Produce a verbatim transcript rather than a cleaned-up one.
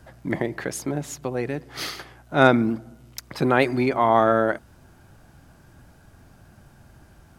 Merry Christmas, belated. Um, tonight we are